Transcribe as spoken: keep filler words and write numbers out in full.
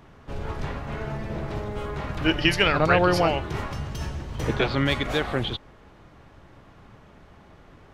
He's gonna I don't know where he went. It doesn't make a difference. Just